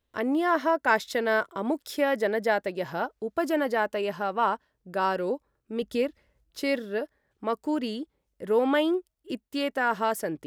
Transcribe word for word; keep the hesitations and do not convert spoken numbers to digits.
अन्याः काश्चन अमुख्य जनजातयः उपजनजातयः वा गारो, मिकिर्, चिर्, मकुरी, रोंमै इत्येताः सन्ति।